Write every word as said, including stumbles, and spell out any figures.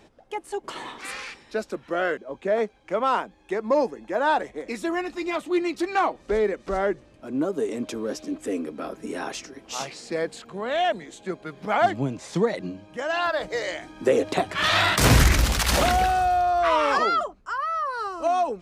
Get so close. Just a bird, okay? Come on, get moving, get out of here. Is there anything else we need to know? Beat it, bird. Another interesting thing about the ostrich. I said scram, you stupid bird. When threatened, get out of here. They attack. Oh! Oh! Oh! Oh!